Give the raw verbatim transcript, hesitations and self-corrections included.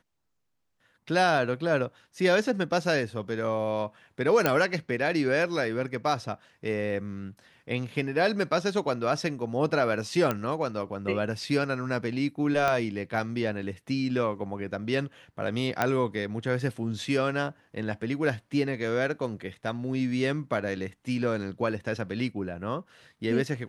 Claro, claro. Sí, a veces me pasa eso, pero, pero bueno, habrá que esperar y verla y ver qué pasa. Em, en general me pasa eso cuando hacen como otra versión, ¿no? Cuando, cuando Sí. versionan una película y le cambian el estilo, como que también para mí algo que muchas veces funciona en las películas tiene que ver con que está muy bien para el estilo en el cual está esa película, ¿no? Y hay Sí, veces que